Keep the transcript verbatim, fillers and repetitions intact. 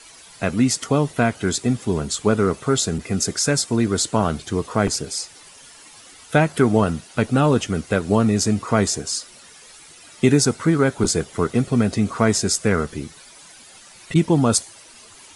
At least twelve factors influence whether a person can successfully respond to a crisis. Factor one. Acknowledgement that one is in crisis. It is a prerequisite for implementing crisis therapy. People must